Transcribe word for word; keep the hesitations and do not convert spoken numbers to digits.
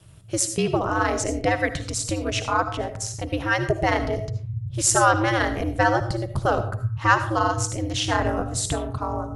His feeble eyes endeavored to distinguish objects, and behind the bandit, he saw a man enveloped in a cloak, half lost in the shadow of a stone column.